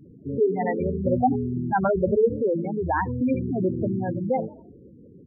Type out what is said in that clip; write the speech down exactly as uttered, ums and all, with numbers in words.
ചെയ്യുന്നതിന് നമ്മൾ ഉപദ്രവിച്ചു കഴിഞ്ഞാൽ ഈ വാക്സിനേഷൻ എടുക്കുന്നതിന്റെ